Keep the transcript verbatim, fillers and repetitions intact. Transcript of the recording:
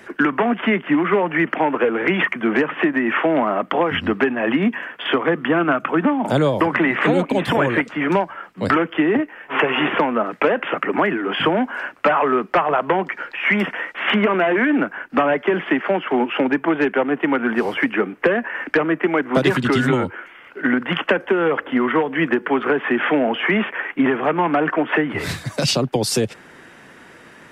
Le banquier qui aujourd'hui prendrait le risque de verser des fonds à un proche de Ben Ali serait bien imprudent. Alors, donc les fonds ils sont effectivement ouais. bloqués, s'agissant d'un P E P, simplement ils le sont, par, le, par la banque suisse. S'il y en a une dans laquelle ces fonds sont, sont déposés, permettez-moi de le dire ensuite, je me tais, permettez-moi de vous Pas dire que le... Le dictateur qui aujourd'hui déposerait ses fonds en Suisse, il est vraiment mal conseillé. Charles Poncet.